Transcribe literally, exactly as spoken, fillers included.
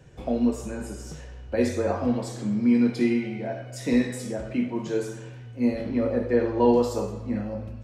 Homelessness is basically a homeless community. You got tents, you got people just in, you know, at their lowest of, you know,